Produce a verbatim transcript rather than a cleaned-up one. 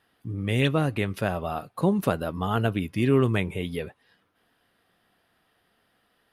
މޭވާ ގެންފައިވާ ކޮންފަދަ މާނަވީ ދިރިއުޅުމެއް ހެއްޔެވެ؟